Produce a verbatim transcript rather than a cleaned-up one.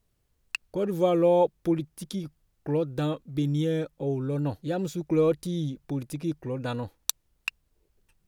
Côte d'Ivoire lɔ́ politiki klɔ dan beniɛ ɔwɔlɔnɔ. Yamsuk lɔ ti politiki klɔ danɔ.